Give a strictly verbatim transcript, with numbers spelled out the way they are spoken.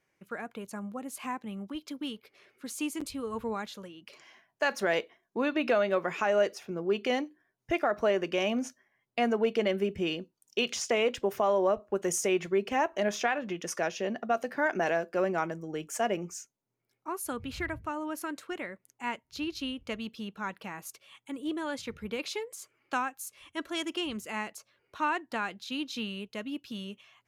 for updates on what is happening week to week for Season two Overwatch League. That's right. We'll be going over highlights from the weekend, pick our play of the games, and the weekend M V P. Each stage will follow up with a stage recap and a strategy discussion about the current meta going on in the league settings. Also, be sure to follow us on Twitter at G G W P Podcast and email us your predictions, thoughts, and play of the games at pod dot g g w p